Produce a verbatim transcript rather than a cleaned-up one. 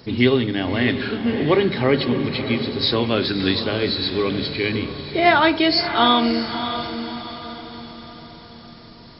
Healing in our land. What encouragement would you give to the Salvos in these days as we're on this journey? Yeah, I guess um,